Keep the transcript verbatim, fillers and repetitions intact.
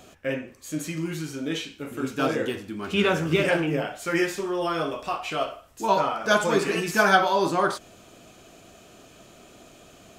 And since he loses initiative, the first he doesn't player, get to do much. He doesn't get. Yeah, I mean, yeah. So he has to rely on the pot shot. Well, uh, that's why he's, he's got to have all his arcs.